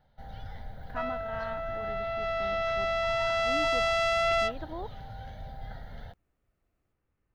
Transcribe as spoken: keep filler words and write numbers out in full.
Kamera wurde gespielt von Rodrigo Pedro.